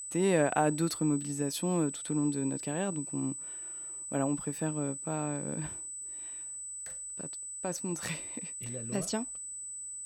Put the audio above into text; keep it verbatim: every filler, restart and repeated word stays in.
euh, à d'autres mobilisations euh, tout au long de notre carrière. Donc on, voilà, on préfère euh, pas, euh, pas, pas se montrer. Et la loi, Bastien ?